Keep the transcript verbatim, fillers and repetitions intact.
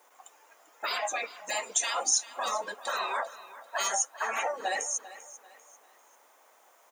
Patrick then jumps from the car as Amaryllis